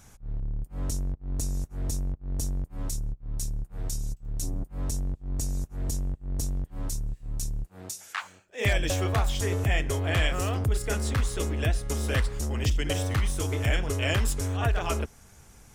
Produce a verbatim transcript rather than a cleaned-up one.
Ehrlich, für was steht N O F? Du bist ganz süß, so wie Lesbo-Sex. Und ich bin nicht süß, so wie M und M's. Alter, hat